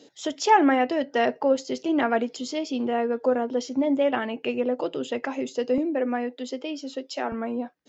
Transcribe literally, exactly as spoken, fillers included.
Sotsiaalmaja töötajad koostöös linnavalitsuse esindajaga korraldasid nende elanike, kelle kodu sai kahjustada ümbermajutuse teise sotsiaalmajja.